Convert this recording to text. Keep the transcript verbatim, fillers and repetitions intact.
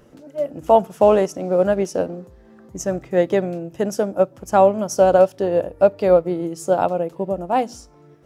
en form for forelæsning, hvor underviseren ligesom kører igennem pensum op på tavlen, og så er der ofte opgaver, vi sidder og arbejder i grupper undervejs.